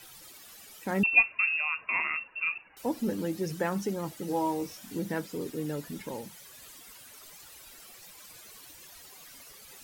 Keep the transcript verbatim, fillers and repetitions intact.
Trying ultimately just bouncing off the walls with absolutely no control.